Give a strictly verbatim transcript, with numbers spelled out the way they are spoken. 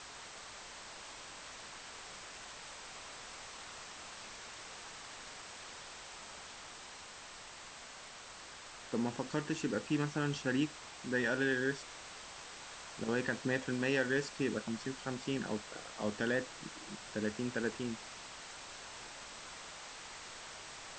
طب ما فكرتش يبقى فيه مثلا شريك ده يقلل الريسك؟ لو هي كانت مية في المية الريسك يبقى خمسين في خمسين، أو أو تلات تلاتين تلاتين.